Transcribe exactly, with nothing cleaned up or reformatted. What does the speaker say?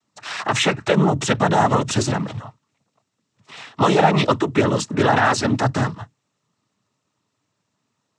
a všetko mu přepadával přes rameno. Moje ranní otupělost byla rázem tatam.